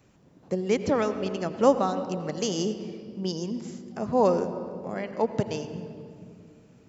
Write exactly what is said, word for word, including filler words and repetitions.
The literal meaning of lubang in Malay means a hole or an opening.